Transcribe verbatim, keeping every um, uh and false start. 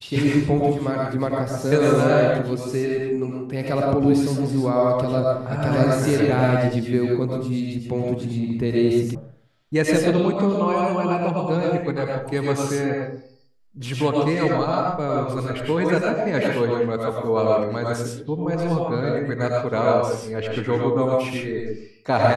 cheio de ponto de, mar, de marcação, né? Que você não tem aquela poluição visual, aquela, aquela ansiedade de ver o quanto de, de ponto de interesse. E assim, é tudo muito, não é, não é nada orgânico, né? Porque você desbloqueia o mapa usando as torres, até tem as torres no Breath of the Wild, mas assim, tudo mais orgânico e natural, assim. Acho que o jogo não te carrega